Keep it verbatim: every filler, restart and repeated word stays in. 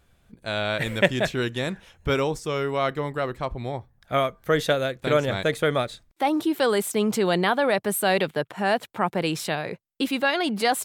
uh, in the future again, but also uh, go and grab a couple more. All right, appreciate that. Good Thanks, on you. Mate. Thanks very much. Thank you for listening to another episode of the Perth Property Show. If you've only just